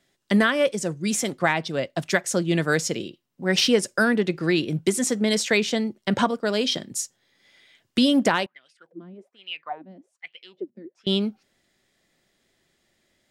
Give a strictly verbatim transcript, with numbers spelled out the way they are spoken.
Anaya is a recent graduate of Drexel University, where she has earned a degree in business administration and public relations. Being diagnosed with myasthenia gravis at the age of thirteen